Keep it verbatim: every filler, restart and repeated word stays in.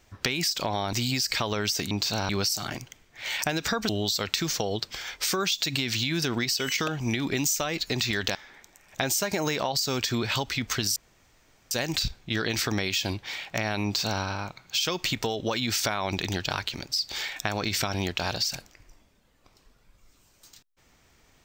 based on these colors that you assign. And the purpose of tools are twofold. First, to give you, the researcher, new insight into your data. And secondly, also to help you present your information and uh, show people what you found in your documents and what you found in your data set.